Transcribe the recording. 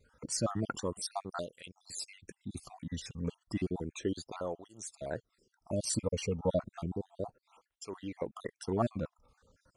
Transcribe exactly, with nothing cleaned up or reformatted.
So I'm not on Sunday and you said that you thought you should deal on Tuesday or Wednesday. I said I should write no more until you got back to London.